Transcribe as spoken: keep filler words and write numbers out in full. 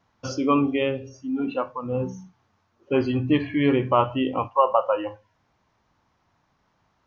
La Seconde Guerre sino-japonaise, ces unités furent réparties en trois bataillons.